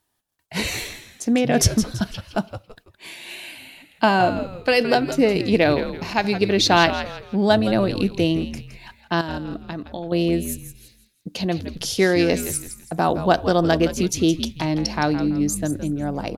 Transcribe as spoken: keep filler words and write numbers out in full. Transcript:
tomato, tomato. tomato. um, but I'd love to, you know, have you give it a shot. Let me know what you think. Um, I'm always kind of curious about what little nuggets you take and how you use them in your life.